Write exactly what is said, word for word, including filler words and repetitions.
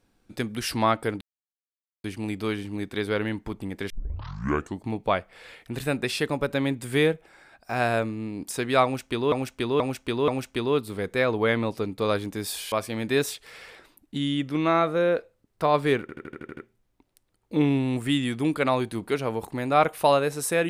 no tempo do Schumacher, dois mil e dois, dois mil e três, eu era mesmo puto, tinha três aquilo com o meu pai. Entretanto, deixei completamente de ver. Um, sabia alguns pilotos, alguns pilotos, alguns pilotos, alguns pilotos, o Vettel, o Hamilton, toda a gente, esses, basicamente esses. E do nada estava a ver um vídeo de um canal do YouTube que eu já vou recomendar, que fala dessa série